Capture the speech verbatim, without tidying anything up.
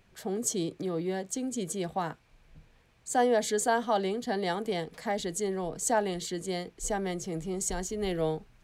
重启纽约经济计划。三月十三号凌晨两点开始进入夏令时间，下面请听详细内容。